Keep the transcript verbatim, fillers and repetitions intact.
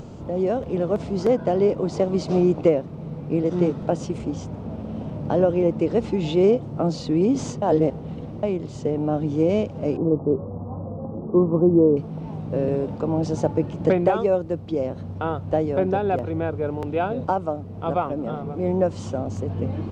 D'ailleurs, il refusait d'aller au service militaire. Il était pacifiste. Alors il était réfugié en Suisse. Il s'est marié et il était ouvrier. Euh, comment ça s'appelle? Tailleur de pierre. Ah, pendant la Première Guerre mondiale? Avant, Avant. La première. Ah, mille neuf cents, c'était.